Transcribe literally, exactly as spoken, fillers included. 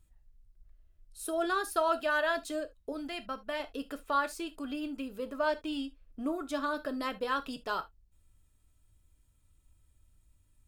सोलां सौ ञारां च, उं'दे बब्बै इक फारसी कुलीन दी विधवा धीऽ नूरजहां कन्नै ब्याह् कीता।